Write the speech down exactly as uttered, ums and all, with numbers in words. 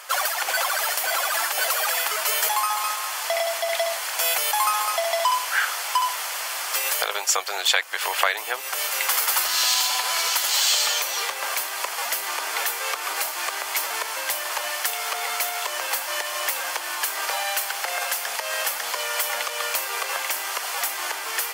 That'd have been something to check before fighting him.